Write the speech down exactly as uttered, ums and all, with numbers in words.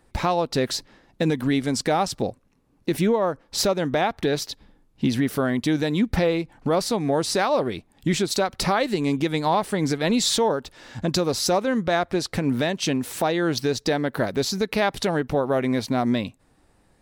politics and the grievance gospel. If you are Southern Baptist, he's referring to, then you pay Russell more salary. You should stop tithing and giving offerings of any sort until the Southern Baptist Convention fires this Democrat. This is the Capstone Report writing this, not me.